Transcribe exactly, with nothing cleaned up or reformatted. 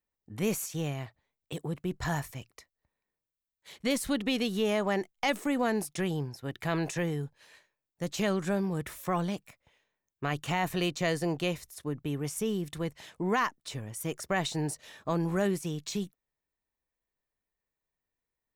This year, it would be perfect. This would be the year when everyone's dreams would come true. The children would frolic. My carefully chosen gifts would be received with rapturous expressions on rosy cheeks.